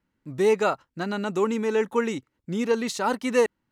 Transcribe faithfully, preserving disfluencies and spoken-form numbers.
ಬೇಗ ನನ್ನನ್ನ ದೋಣಿ ಮೇಲೆಳ್ಕೊಳಿ. ನೀರಲ್ಲಿ ಶಾರ್ಕ್ ಇದೆ!